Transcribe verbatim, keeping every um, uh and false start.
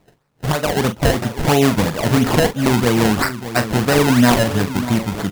how that would apply to COVID. I think what you do is a prevailing narrative that people should